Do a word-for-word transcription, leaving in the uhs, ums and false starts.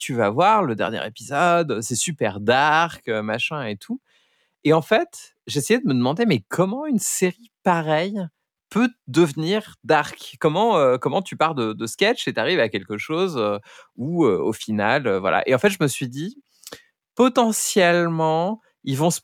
tu vas voir le dernier épisode, c'est super dark, machin et tout. Et en fait, j'essayais de me demander, mais comment une série pareille peut devenir dark ? Comment, euh, comment tu pars de, de sketch et t'arrives à quelque chose euh, où, euh, au final, euh, voilà. Et en fait, je me suis dit, potentiellement, ils vont se